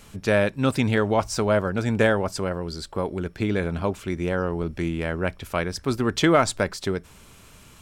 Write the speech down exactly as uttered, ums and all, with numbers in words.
Uh, nothing here whatsoever, nothing there whatsoever was his quote. We'll appeal it and hopefully the error will be uh, rectified. I suppose there were two aspects to it.